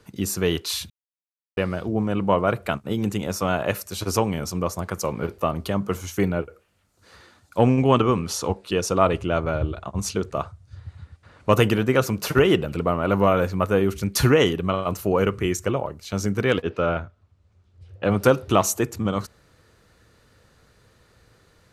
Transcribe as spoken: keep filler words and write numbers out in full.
i Schweiz. Det med omedelbar verkan. Ingenting är så här efter säsongen som det har snackats om, utan Kemper försvinner omgående bums och Cehlarik lär väl ansluta. Vad tänker du dels om traden till att börja med? Eller bara liksom att det har gjorts en trade mellan två europeiska lag? Känns inte det lite eventuellt plastigt, men också...